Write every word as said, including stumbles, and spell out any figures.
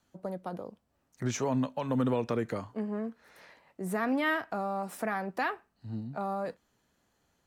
Úplně padol. Když on, on nominoval Tarika. Uh-huh. Za mňa uh, Franta. Uh-huh. Uh,